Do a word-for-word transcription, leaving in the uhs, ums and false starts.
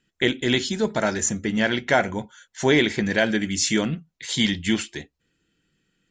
El elegido para desempeñar el cargo fue el general de división Gil Yuste.